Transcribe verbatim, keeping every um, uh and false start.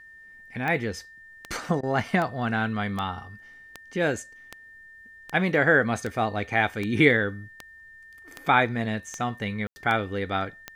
And I just plant one on my mom. Just, I mean, to her, it must have felt like half a year, five minutes, something. It was probably about